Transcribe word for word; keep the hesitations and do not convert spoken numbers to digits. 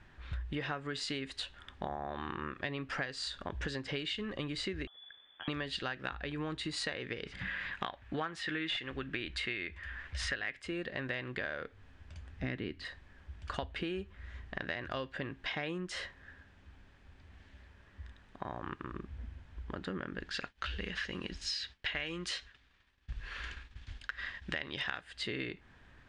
you have received um, an Impress uh, presentation, and you see the image like that, and you want to save it. Uh, one solution would be to select it and then go edit, copy, and then open Paint. Um, I don't remember exactly, I think it's Paint. Then you have to